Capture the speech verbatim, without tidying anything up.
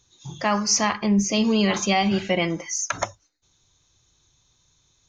Causa en seis universidades diferentes.